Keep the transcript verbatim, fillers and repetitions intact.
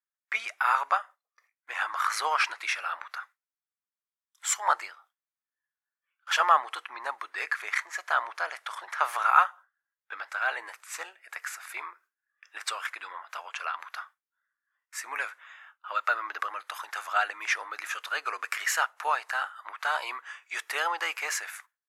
פי ארבע מהמחזור השנתי של העמותה. סכום אדיר. רשם העמותות מינה בודק והכניס את העמותה לתוכנית הבראה במטרה לנצל את הכספים לצורך קידום המטרות של העמותה. שימו לב, הרבה פעמים מדברים על תוכנית הבראה למי שעומד לפשוט רגל או בקריסה. פה הייתה עמותה עם יותר מדי כסף,